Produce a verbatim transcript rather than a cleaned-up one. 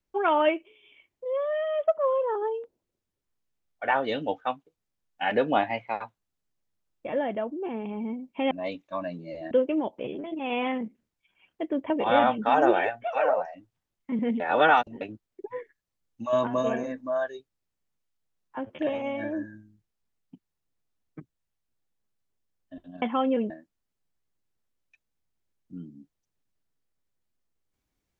Đúng rồi. À, sắp thôi rồi. Ở đâu vẫn một không? À đúng rồi, hay không? Trả lời đúng mà. Hay là đây câu này về tôi cái một điểm đó nha. Tôi tháo biệt à, không có đâu bạn, không có đâu bạn. Chả có đâu bạn. Mơ okay. mơ đi, mơ đi. Ok. Bạn, uh... thôi nhường. Ừ.